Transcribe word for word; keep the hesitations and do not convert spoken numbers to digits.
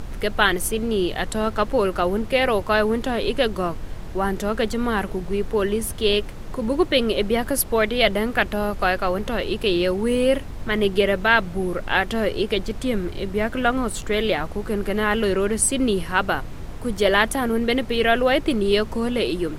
ke pan Sydney ato kapol ka un kero ka un to ike gok wan to ka jamar ku gwi police cake ku bugu ping e biaka sport ya dan ka to ka ka un to ike ye wir manigere babur ato ike jitim e biaka long Australia ku ken kana lo road Sydney haba ku jelata nun bene pira lo etini ko le yum